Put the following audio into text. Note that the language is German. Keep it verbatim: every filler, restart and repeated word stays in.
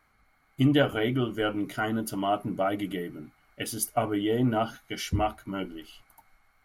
In der Regel werden keine Tomaten beigegeben, es ist aber je nach Geschmack möglich.